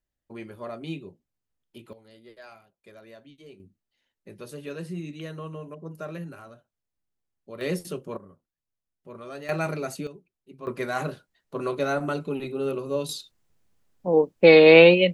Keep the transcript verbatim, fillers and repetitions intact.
con mi mejor amigo y con ella quedaría bien. Entonces yo decidiría no, no, no contarles nada. Por eso, por, por no dañar la relación y por quedar, por no quedar mal con ninguno de los dos. Ok,